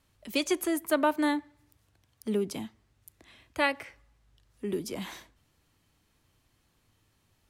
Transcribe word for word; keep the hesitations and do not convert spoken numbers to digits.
Wiecie, co jest zabawne? Ludzie. Tak, ludzie.